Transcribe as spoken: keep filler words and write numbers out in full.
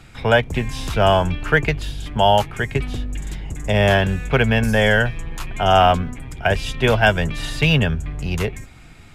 collected some crickets, small crickets, and put them in there. Um, I still haven't seen them eat it.